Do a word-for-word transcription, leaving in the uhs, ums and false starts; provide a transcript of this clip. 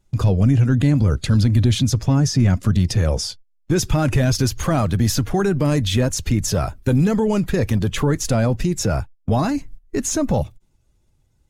Call one eight hundred gambler. Terms and conditions apply. See app for details. This podcast is proud to be supported by Jets Pizza, the number one pick in Detroit-style pizza. Why? It's simple.